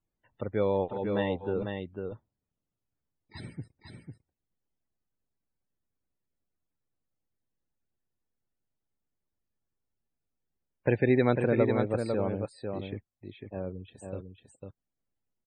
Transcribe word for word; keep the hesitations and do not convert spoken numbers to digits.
proprio, proprio made. made. Preferite mantenerla come passione, passione dici? dici. Eh, vabbè, ci sta, eh, ci sta.